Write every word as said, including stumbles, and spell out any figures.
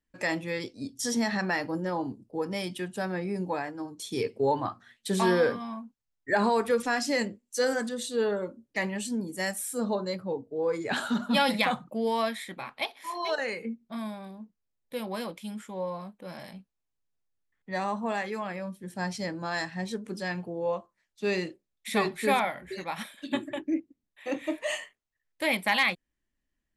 感觉以之前还买过那种国内就专门运过来那种铁锅嘛，就是，哦，然后就发现真的就是感觉是你在伺候那口锅一样。要养锅是吧？哎哎，对，嗯，对，我有听说，对，然后后来用来用去发现，妈呀，还是不粘锅，所以所以省事最近儿是吧？对，咱俩